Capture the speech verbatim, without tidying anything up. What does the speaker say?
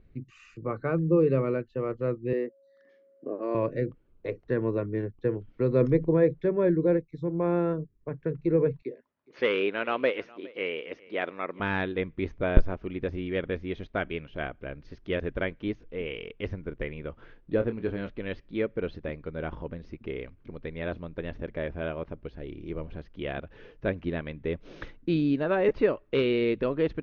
y pf, bajando y la avalancha va atrás de... No, es extremo también, extremo. Pero también como es extremo, hay lugares que son más, más tranquilos para esquiar. Sí, no, no, hombre, esqui- eh, esquiar normal en pistas azulitas y verdes y eso está bien, o sea, en plan, si esquías de tranquis eh, es entretenido. Yo hace muchos años que no esquío, pero sí también cuando era joven sí que, como tenía las montañas cerca de Zaragoza, pues ahí íbamos a esquiar tranquilamente. Y nada, hecho, eh, tengo que despedir